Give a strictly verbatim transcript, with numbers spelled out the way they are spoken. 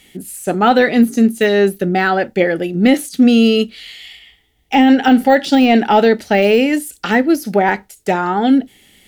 Some other instances, the mallet barely missed me. And unfortunately, in other plays, I was whacked down.